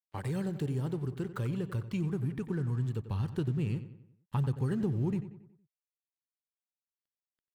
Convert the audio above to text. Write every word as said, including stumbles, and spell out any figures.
அடையாளம் தெரியாத ஒருத்தர் கையில கத்தியோட வீட்டுக்குள்ள நுழைஞ்சதை பார்த்ததுமே அந்த குழந்தை ஓடி